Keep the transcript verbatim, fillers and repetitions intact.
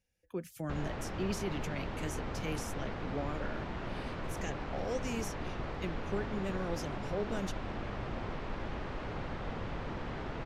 liquid form that's easy to drink because it tastes like water. It's got all these important minerals and a whole bunch